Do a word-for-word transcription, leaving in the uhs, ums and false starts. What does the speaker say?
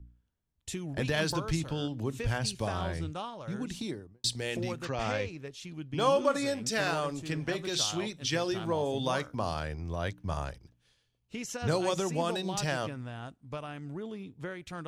to and as the people would pass by, you would hear Miss Mandy cry, that she would be "Nobody in town can bake a sweet jelly roll like mine, like mine." He says, no other one in town. In that, but I'm really very turned